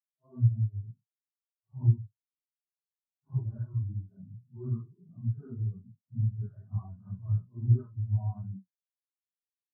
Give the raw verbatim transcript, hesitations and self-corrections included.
are having hope around them. We're, I'm sure there's a cancer economic part, but we are beyond